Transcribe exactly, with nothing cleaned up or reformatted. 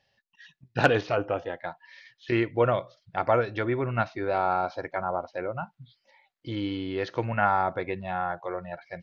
dar el salto hacia acá. Sí, bueno, aparte, yo vivo en una ciudad cercana a Barcelona y es como una pequeña colonia argentina.